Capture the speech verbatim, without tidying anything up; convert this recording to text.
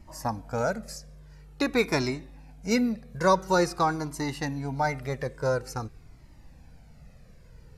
some curves. Typically, in drop wise condensation, you might get a curve some